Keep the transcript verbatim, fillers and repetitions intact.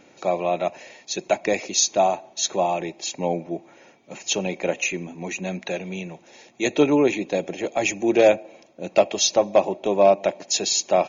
Vláda se také chystá schválit smlouvu v co nejkratším možném termínu. Je to důležité, protože až bude tato stavba hotová, tak cesta